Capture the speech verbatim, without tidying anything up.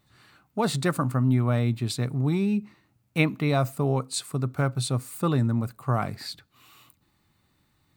What's different from New Age is that we empty our thoughts for the purpose of filling them with Christ.